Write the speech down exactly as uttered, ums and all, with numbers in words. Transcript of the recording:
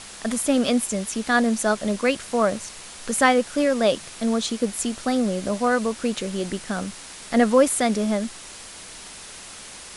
At the same instant he found himself in a great forest, beside a clear lake, in which he could see plainly the horrible creature he had become, and a voice said to him,